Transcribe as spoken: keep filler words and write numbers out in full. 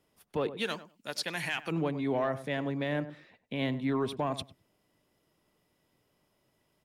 But, you know, that's going to happen when you are a family man and you're responsible